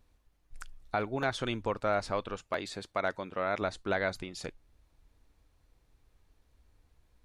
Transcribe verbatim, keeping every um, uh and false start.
Algunas son importadas a otros países para controlar las plagas de insectos.